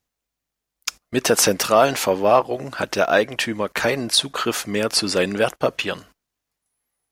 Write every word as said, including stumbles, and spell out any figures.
Mit der zentralen Verwahrung hat der Eigentümer keinen Zugriff mehr zu seinen Wertpapieren.